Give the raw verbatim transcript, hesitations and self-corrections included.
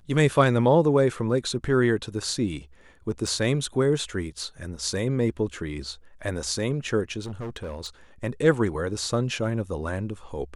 You may find them all the way from Lake Superior to the sea, with the same square streets and the same maple trees and the same churches and hotels, and everywhere the sunshine of the land of hope.